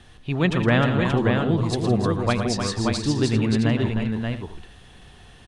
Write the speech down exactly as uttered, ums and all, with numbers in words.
He went around and called around all his former acquaintances who were still living in the neighborhood.